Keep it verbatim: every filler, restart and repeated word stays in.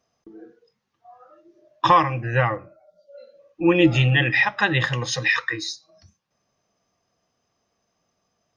Qqaren-d daɣen: Win i d-yennan lḥeqq ad ixelleṣ lḥeqq-is.